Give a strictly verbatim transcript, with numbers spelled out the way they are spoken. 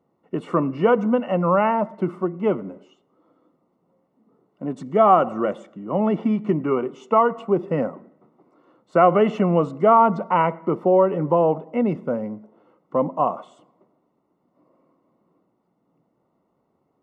It's from judgment and wrath to forgiveness. And it's God's rescue. Only He can do it. It starts with Him. Salvation was God's act before it involved anything from us.